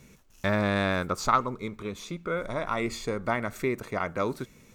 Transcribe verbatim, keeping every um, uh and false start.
En dat zou dan in principe, hè, hij is uh, bijna veertig jaar dood. Dus